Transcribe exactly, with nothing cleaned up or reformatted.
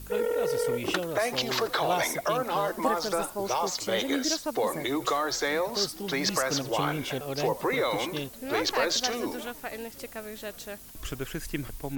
Thank you for calling Earnhardt Mazda Las Vegas. For new car sales, please press one. For pre-owned, please press two. Przede wszystkim